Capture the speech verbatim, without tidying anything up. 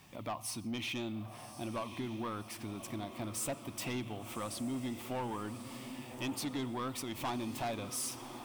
about submission and about good works, because it's going to kind of set the table for us moving forward into good works that we find in Titus.